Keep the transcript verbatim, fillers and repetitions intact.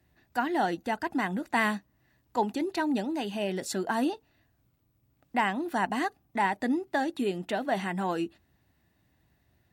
có lợi cho cách mạng nước ta. Cũng chính trong những ngày hè lịch sử ấy, Đảng và Bác đã tính tới chuyện trở về Hà Nội.